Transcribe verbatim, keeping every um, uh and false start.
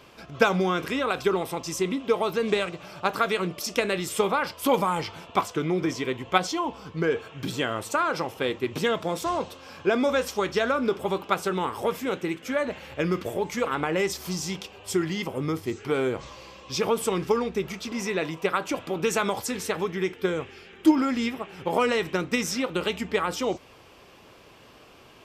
d'amoindrir la violence antisémite de Rosenberg à travers une psychanalyse sauvage, sauvage, parce que non désirée du patient, mais bien sage en fait, et bien pensante. La mauvaise foi d'Yalom ne provoque pas seulement un refus intellectuel, elle me procure un malaise physique. Ce livre me fait peur. J'y ressens une volonté d'utiliser la littérature pour désamorcer le cerveau du lecteur. Tout le livre relève d'un désir de récupération